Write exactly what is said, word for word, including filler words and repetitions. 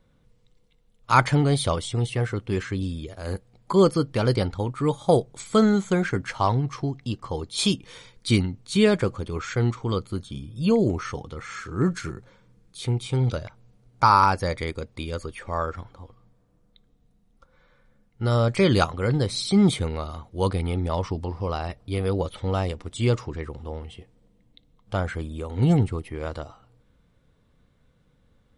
阿琛跟小星先是对视一眼，各自点了点头之后，纷纷是长出一口气，紧接着可就伸出了自己右手的食指，轻轻的呀搭在这个碟子圈上头了。那这两个人的心情啊，我给您描述不出来，因为我从来也不接触这种东西。但是莹莹就觉得